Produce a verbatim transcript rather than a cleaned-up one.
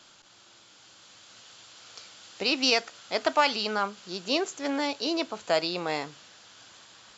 привет это полина единственная и неповторимая